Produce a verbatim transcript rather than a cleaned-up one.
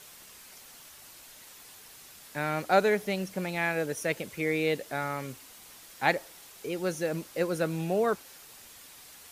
Um, other things coming out of the second period, um, I it was a it was a more